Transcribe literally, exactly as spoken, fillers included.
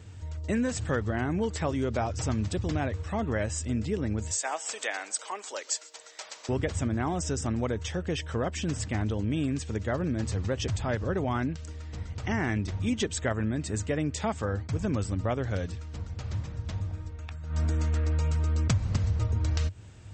In this program, we'll tell you about some diplomatic progress in dealing with South Sudan's conflict. We'll get some analysis on what a Turkish corruption scandal means for the government of Recep Tayyip Erdogan, and Egypt's government is getting tougher with the Muslim Brotherhood.